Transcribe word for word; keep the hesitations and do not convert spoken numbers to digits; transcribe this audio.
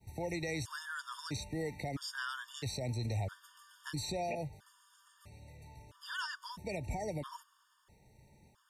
Forty days later, the Holy Spirit comes down and he ascends into heaven. And so, you and I have both been a part of a